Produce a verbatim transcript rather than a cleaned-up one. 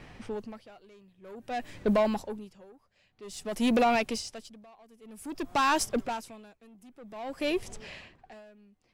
Bijvoorbeeld mag je alleen lopen, de bal mag ook niet hoog. Dus wat hier belangrijk is, is dat je de bal altijd in de voeten paast in plaats van een diepe bal geeft. Um,